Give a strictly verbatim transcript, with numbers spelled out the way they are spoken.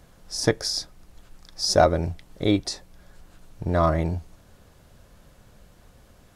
six, seven, eight, nine,